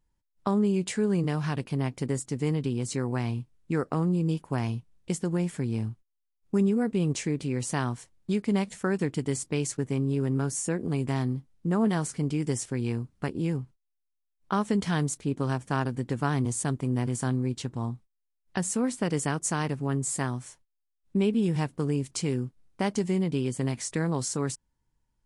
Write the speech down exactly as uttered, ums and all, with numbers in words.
Only you truly know how to connect to this divinity as your way, your own unique way, is the way for you. When you are being true to yourself, you connect further to this space within you, and most certainly then, no one else can do this for you, but you. Oftentimes people have thought of the divine as something that is unreachable. A source that is outside of one's self. Maybe you have believed too, that divinity is an external source.